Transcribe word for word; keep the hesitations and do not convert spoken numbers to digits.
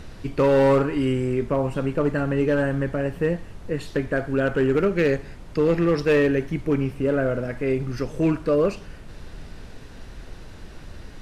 y Thor y vamos, a mí Capitán América también me parece espectacular, pero yo creo que todos los del equipo inicial, la verdad que incluso Hulk, todos